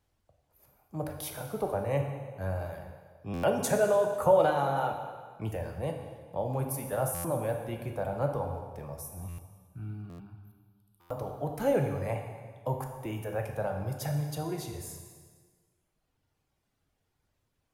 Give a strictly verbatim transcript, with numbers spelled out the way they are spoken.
また企画とかね、うん、なんちゃらのコーナーみたいなね、まあ、思いついたらそんなのもやっていけたらなと思ってますね。うん、あとお便りをね送っていただけたらめちゃめちゃ嬉しいです。